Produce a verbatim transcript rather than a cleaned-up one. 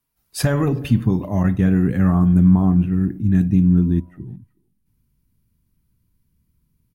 Several people are gathered around a monitor in a dimly lit room.